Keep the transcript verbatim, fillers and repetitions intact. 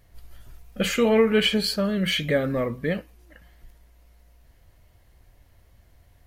Acuɣer ulac ass-a imceyyɛen n Ṛebbi?